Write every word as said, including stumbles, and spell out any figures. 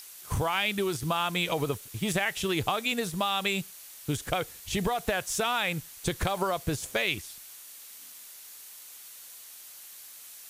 crying to his mommy over the, he's actually hugging his mommy, who's, co- she brought that sign to cover up his face.